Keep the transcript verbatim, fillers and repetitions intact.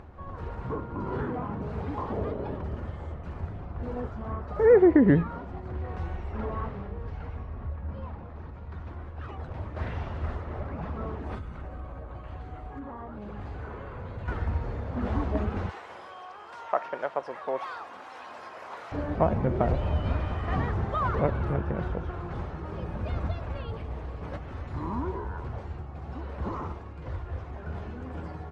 Fuck, ich bin einfach so tot. Oh, ich bin falsch. Oh, mein Ding ist tot.